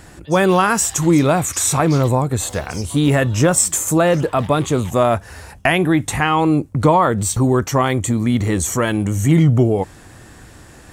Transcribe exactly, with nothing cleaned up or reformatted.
When last we left Simon of Augustan, he had just fled a bunch of uh, angry town guards who were trying to lead his friend Vilboar.